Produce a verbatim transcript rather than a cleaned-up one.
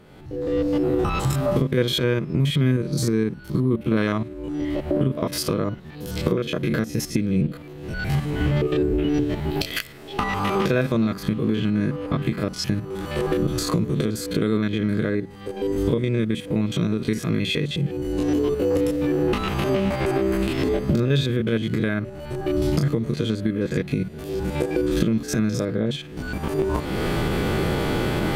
Po pierwsze, musimy z Google Play'a lub App Store'a pobrać aplikację Steam Link. Telefon, na którym pobierzemy aplikację oraz komputer, z którego będziemy grali, powinny być połączone do tej samej sieci. Należy wybrać grę na komputerze z biblioteki, w którą chcemy zagrać.